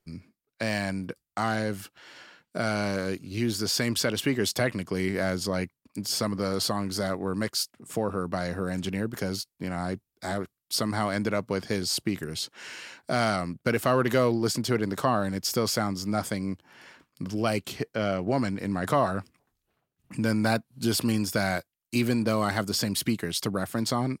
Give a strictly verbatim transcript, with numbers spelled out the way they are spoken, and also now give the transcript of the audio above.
and I've uh, used the same set of speakers technically as like some of the songs that were mixed for her by her engineer because, you know, I, I somehow ended up with his speakers. Um, but if I were to go listen to it in the car and it still sounds nothing like a Woman in my car, then that just means that even though I have the same speakers to reference on,